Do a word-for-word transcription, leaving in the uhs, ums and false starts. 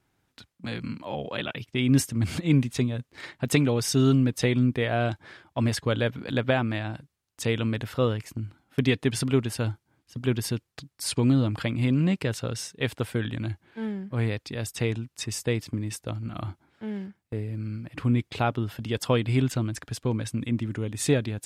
Øhm, og, eller ikke det eneste, men en af de ting, jeg har tænkt over siden med talen, det er, om jeg skulle lade, lade være med at tale om Mette Frederiksen. Fordi at det, så blev det så så blev det så svunget omkring hende, ikke? Altså også efterfølgende. Mm. Og at jeg talte til statsministeren, og mm. øhm, at hun ikke klappede, fordi jeg tror i det hele taget, man skal passe på med at sådan individualisere de her